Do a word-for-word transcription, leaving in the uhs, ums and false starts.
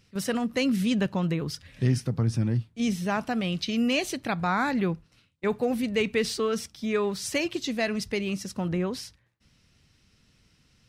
Você não tem vida com Deus. É isso que está aparecendo aí? Exatamente. E nesse trabalho, eu convidei pessoas que eu sei que tiveram experiências com Deus.